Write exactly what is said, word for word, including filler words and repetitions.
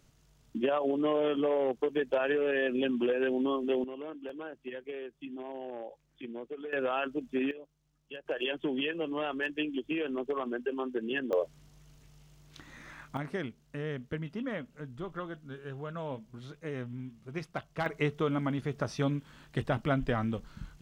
Ya uno de los propietarios del emblema, de uno de uno de los emblemas decía que si no si no se le da el subsidio ya estarían subiendo nuevamente, inclusive no solamente manteniendo. Ángel, eh, permitime, yo creo que es bueno eh, destacar esto en la manifestación que estás planteando.